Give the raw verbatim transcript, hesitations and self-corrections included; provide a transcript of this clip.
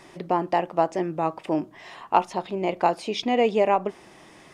Բանտարկված են Բաքվում։ Արցախի ներկայացուցիչները եռաբլ